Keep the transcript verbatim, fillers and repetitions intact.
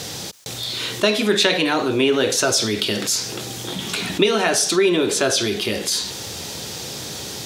Thank you for checking out the Miele accessory kits. Miele has three new accessory kits.